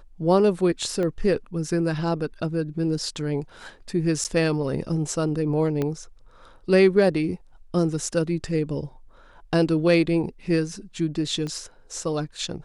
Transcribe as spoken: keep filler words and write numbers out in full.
one of which Sir Pitt was in the habit of administering to his family on Sunday mornings, lay ready on the study table and awaiting his judicious selection.